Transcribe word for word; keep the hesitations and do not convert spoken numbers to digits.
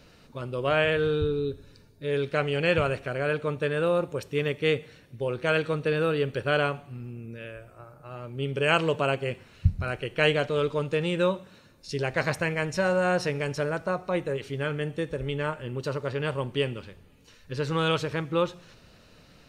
Cuando va el, el camionero a descargar el contenedor, pues tiene que volcar el contenedor y empezar a, a, a mimbrearlo para que, para que caiga todo el contenido. Si la caja está enganchada, se engancha en la tapa y, te, y finalmente termina en muchas ocasiones rompiéndose. Ese es uno de los ejemplos